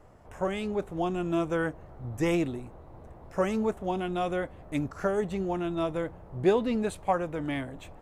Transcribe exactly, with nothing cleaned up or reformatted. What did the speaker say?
praying with one another daily, praying with one another, encouraging one another, building this part of their marriage.